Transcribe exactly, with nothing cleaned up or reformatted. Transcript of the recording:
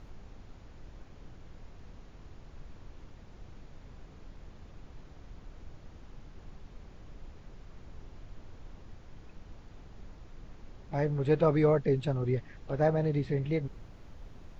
भाई मुझे तो अभी और टेंशन हो रही है। पता है मैंने रिसेंटली